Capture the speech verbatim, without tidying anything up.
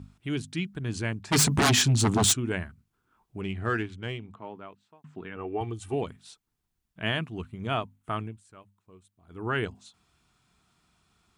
He was deep in his anticipations of the Sudan when he heard his name called out softly in a woman's voice, and, looking up, found himself close by the rails.